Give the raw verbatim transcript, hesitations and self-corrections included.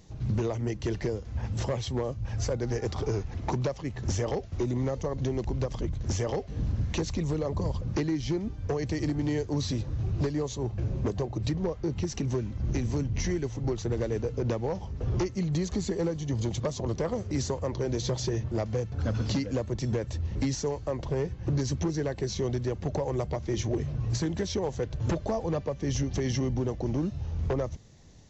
blâmer quelqu'un, franchement, ça devait être euh, Coupe d'Afrique, zéro. Éliminatoire d'une Coupe d'Afrique, zéro. Qu'est-ce qu'ils veulent encore? Et les jeunes ont été éliminés aussi, les Lionceaux. Mais donc, dites-moi, eux, qu'est-ce qu'ils veulent? Ils veulent tuer le football sénégalais d'abord. Et ils disent que c'est El Hadji Diouf. Je ne suis pas sur le terrain. Ils sont en train de chercher la bête, la petite, qui, bête. La petite bête. Ils sont en train de se poser la question de dire pourquoi on ne l'a pas fait jouer. C'est une question en fait. Pourquoi on n'a pas fait jouer, fait jouer Bouna Koundoul? On a